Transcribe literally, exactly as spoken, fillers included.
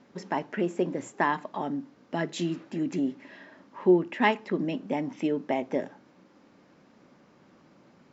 was by praising the staff on budgie duty who tried to make them feel better.